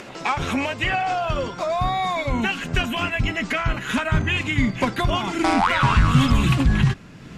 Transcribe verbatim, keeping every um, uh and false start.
احمدیو تخت زوانه کی کار خرابېږي